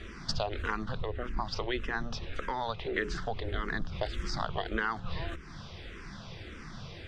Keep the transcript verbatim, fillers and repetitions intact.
And for the first part of the weekend, it's all looking good. Just walking down into the festival site right now.